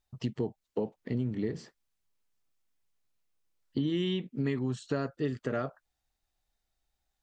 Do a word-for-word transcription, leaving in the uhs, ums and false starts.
tipo pop en inglés. Y me gusta el trap,